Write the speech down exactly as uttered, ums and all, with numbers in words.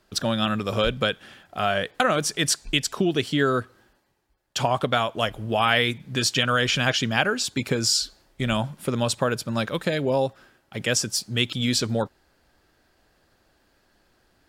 what's going on under the hood. But uh, I don't know. It's it's it's cool to hear talk about like why this generation actually matters, because, you know, for the most part, it's been like, okay, well, I guess it's making use of more